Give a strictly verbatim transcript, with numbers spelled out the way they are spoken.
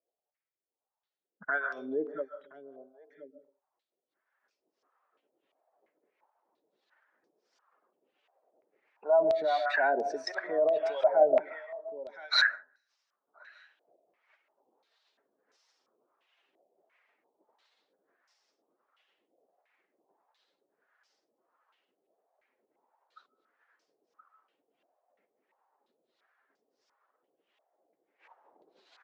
حاجة مملكة مش حاجة مملكة. لا مش مش عارف، اديني خيارات ولا حاجة.